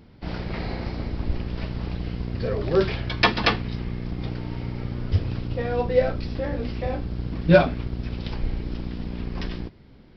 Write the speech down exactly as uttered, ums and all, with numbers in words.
That'll work. Okay, I'll be upstairs, okay? Yeah.